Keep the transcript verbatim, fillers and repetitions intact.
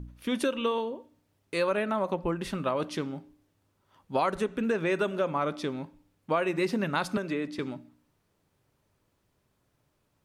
ఫ్యూచర్లో ఎవరైనా ఒక పొలిటీషియన్ రావచ్చేమో, వాడు చెప్పిందే వేదంగా మారొచ్చేమో, వాడి దేశాన్ని నాశనం చేయొచ్చేమో.